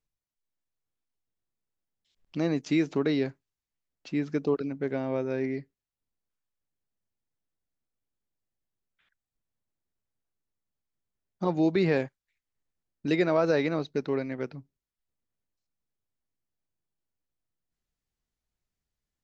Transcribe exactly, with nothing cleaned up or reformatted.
नहीं नहीं, चीज थोड़ी है। चीज के तोड़ने पे कहाँ आवाज आएगी। हाँ वो भी है, लेकिन आवाज आएगी ना उस पे तोड़ने पे तो।